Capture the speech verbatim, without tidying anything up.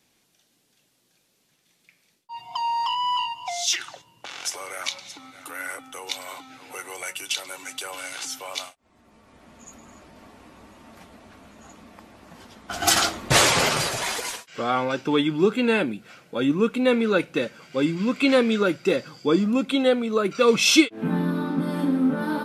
Slow down, grab the wall, wiggle like you're trying to make your ass fall out. Bro, I don't like the way you looking at me. Why you looking at me like that? Why you looking at me like that? Why you looking at me like that? Oh shit!